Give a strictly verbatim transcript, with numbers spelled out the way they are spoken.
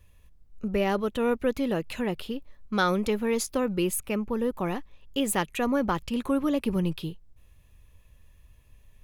বেয়া বতৰৰ প্ৰতি লক্ষ্য ৰাখি মাউণ্ট এভাৰেষ্টৰ বেছ কেম্পলৈ কৰা এই যাত্ৰা মই বাতিল কৰিব লাগিব নেকি?